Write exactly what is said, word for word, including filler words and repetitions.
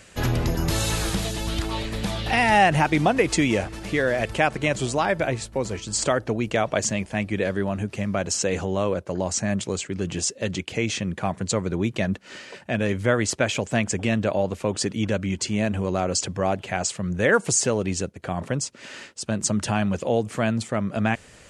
And happy Monday to you here at Catholic Answers Live. I suppose I should start the week out by saying thank you to everyone who came by to say hello at the Los Angeles Religious Education Conference over the weekend. And a very special thanks again to all the folks at E W T N who allowed us to broadcast from their facilities at the conference. Spent some time with old friends from Immaculate.